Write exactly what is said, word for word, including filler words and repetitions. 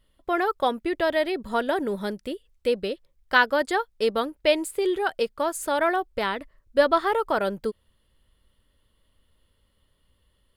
ଆପଣ କମ୍ପ୍ୟୁଟରରେ ଭଲ ନୁହଁନ୍ତି, ତେବେ କାଗଜ ଏବଂ ପେନ୍‌ସିଲ୍‌ର ଏକ ସରଳ ପ୍ୟାଡ୍ ବ୍ୟବହାର କରନ୍ତୁ ।